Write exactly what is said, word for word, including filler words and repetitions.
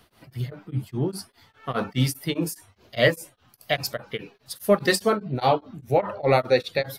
we have to use uh, these things as expected. So for this one, now what all are the steps